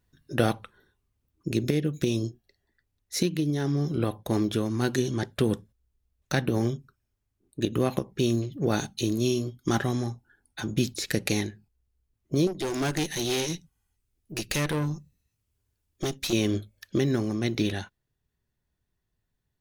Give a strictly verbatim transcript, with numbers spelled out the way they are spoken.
dok gibedo piny ci ginyamo lok kom jo magi matut ka dong gidwoko piny wa i nying maromo abic keken. Nying jo magi aye giketo me pyem me nongo me dila.